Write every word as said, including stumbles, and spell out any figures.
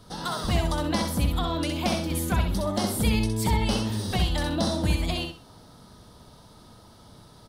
I built a massive army headed straight for the city.